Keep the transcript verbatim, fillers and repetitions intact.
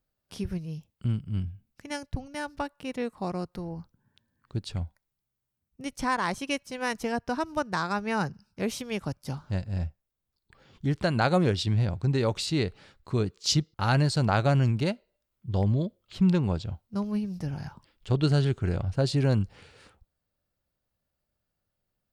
기분이. 음, 음. 그냥 동네 한 바퀴를 걸어도. 그렇죠. 근데 잘 아시겠지만 제가 또 한 번 나가면 열심히 걷죠. 예, 예. 일단 나가면 열심히 해요. 근데 역시 그 집 안에서 나가는 게 너무 힘든 거죠. 너무 힘들어요. 저도 사실 그래요. 사실은